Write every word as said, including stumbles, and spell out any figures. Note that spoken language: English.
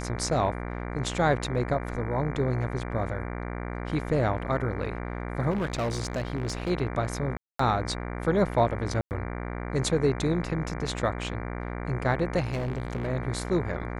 justice himself and strive to make up for the wrongdoing of his brother. He failed utterly, for Homer tells us that he was hated by some of the gods for no fault of his own, and so they doomed him to destruction, and guided the hand of the man who slew him